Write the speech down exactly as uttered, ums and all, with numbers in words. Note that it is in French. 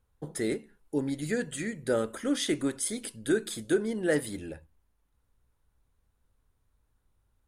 Surmonté, au milieu du d'un clocher gothique de qui domine la ville.